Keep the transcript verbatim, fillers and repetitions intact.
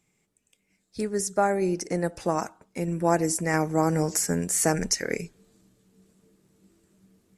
He was buried in a plot in what is now Ronaldson Cemetery.